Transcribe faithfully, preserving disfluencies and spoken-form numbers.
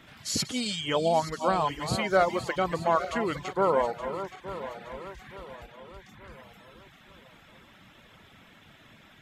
ski along the ground. We see that with the Gundam Mark two in Jaburo.